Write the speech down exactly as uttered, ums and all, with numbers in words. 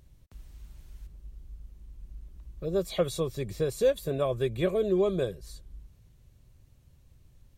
Ad tḥebseḍ deg Tasaft neɣ deg yiɣil n wammas?